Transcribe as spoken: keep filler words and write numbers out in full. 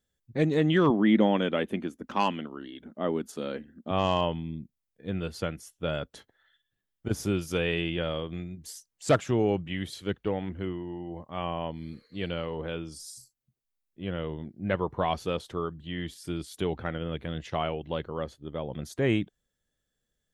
And and your read on it, I think, is the common read, I would say, um, in the sense that this is a um, sexual abuse victim who, um, you know, has, you know, never processed her abuse, is still kind of in like in a childlike Arrested Development state.